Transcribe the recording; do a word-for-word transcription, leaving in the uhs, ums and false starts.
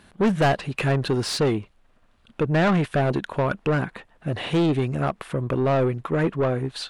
With that he came to the sea, but now he found it quite black, and heaving up from below in great waves.